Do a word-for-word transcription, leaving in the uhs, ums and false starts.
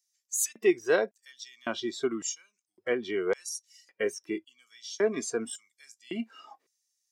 C'est exact, L G Energy Solutions, ou L G E S, S K Innovation et Samsung S D I